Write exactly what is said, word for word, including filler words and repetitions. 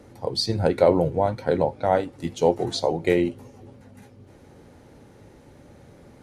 頭先喺九龍灣啟樂街跌左部手機